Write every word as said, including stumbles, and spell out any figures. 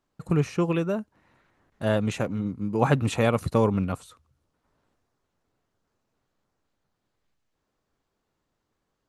ياكل الشغل ده، آه، مش ه... م- واحد مش هيعرف يطور من نفسه.